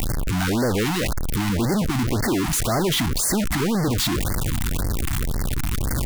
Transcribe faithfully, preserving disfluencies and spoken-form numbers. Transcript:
நல்ல வேலை, டிகிரி படிப்புக்கு ஸ்காலர்ஷிப் சீக்கிரம் வந்துருச்சு.